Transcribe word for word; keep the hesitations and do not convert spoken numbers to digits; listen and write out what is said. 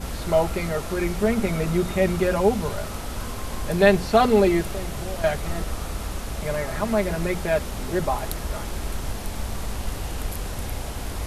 smoking or quitting drinking, that you can get over it. And then suddenly you think, boy, I can't, you know, how am I going to make that ribeye?